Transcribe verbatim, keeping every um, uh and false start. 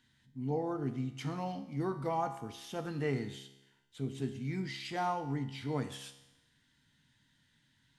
Lord, or the eternal, your God, for seven days. So it says, you shall rejoice.